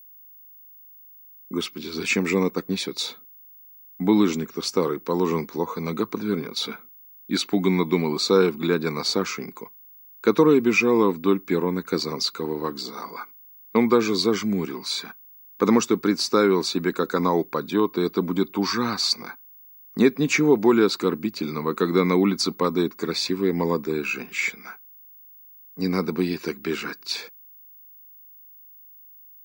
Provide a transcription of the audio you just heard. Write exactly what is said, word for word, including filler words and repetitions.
Господи, зачем же она так несется? Булыжник-то старый, положен плохо, нога подвернется. Испуганно думал Исаев, глядя на Сашеньку, которая бежала вдоль перрона Казанского вокзала. Он даже зажмурился, потому что представил себе, как она упадет, и это будет ужасно. Нет ничего более оскорбительного, когда на улице падает красивая молодая женщина. Не надо бы ей так бежать.